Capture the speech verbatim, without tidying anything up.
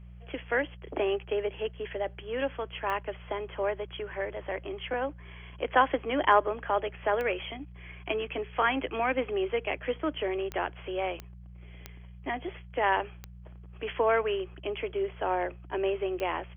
To first thank David Hickey for that beautiful track of Centaur that you heard as our intro. It's off his new album called Acceleration, and you can find more of his music at crystal journey dot c a. Now, just uh, before we introduce our amazing guest,